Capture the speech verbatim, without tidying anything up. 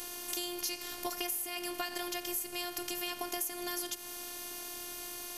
quente, porque segue um padrão de aquecimento que vem acontecendo nas últimas